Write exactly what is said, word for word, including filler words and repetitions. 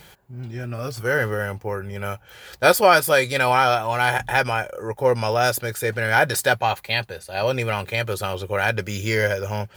Yeah, no, that's very, very important, you know? That's why it's like, you know, when I, when I had my, recorded my last mixtape, and I had to step off campus. I wasn't even on campus when I was recording. I had to be here at home.